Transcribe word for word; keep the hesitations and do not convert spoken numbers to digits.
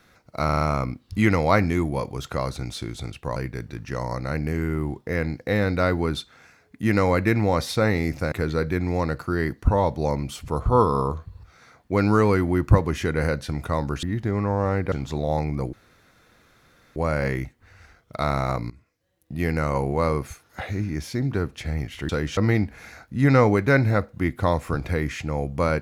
Um, you know, I knew what was causing Susan's problem. I did to John. I knew, and and I was, you know, I didn't want to say anything because I didn't want to create problems for her. When really we probably should have had some conversations. Are you doing all right? Along the way, um, you know, of hey, you seem to have changed. I mean, you know, it doesn't have to be confrontational, but